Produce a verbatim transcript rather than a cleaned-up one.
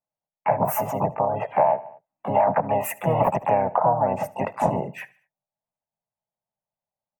Considering the boy's blood, the alchemist gave the girl coins to the kids.